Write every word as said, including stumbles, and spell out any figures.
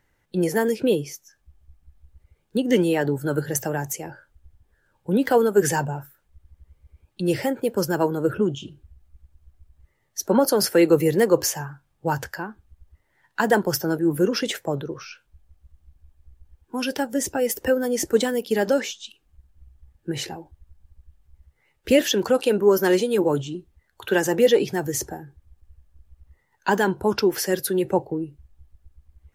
i nieznanych miejsc. Nigdy nie jadł w nowych restauracjach. Unikał nowych zabaw i niechętnie poznawał nowych ludzi. Z pomocą swojego wiernego psa, Łatka, Adam postanowił wyruszyć w podróż. Może ta wyspa jest pełna niespodzianek i radości, myślał. Pierwszym krokiem było znalezienie łodzi, która zabierze ich na wyspę. Adam poczuł w sercu niepokój.